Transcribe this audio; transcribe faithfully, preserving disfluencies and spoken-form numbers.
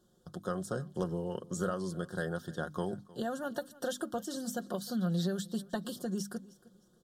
a pukance, lebo zrazu sme krajina feťákov. Ja už mám tak trošku pocit, že sme sa posunuli, že už tých takýchto diskusí